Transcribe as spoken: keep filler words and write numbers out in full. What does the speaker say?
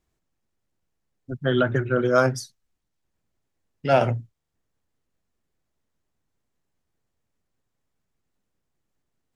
Ok, la que en realidad es. Claro.